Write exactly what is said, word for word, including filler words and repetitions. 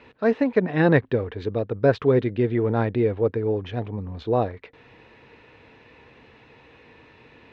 I think an anecdote is about the best way to give you an idea of what the old gentleman was like.